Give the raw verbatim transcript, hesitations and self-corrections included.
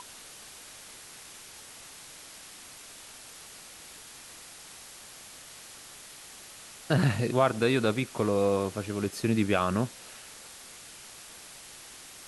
Eh, guarda, io da piccolo facevo lezioni di piano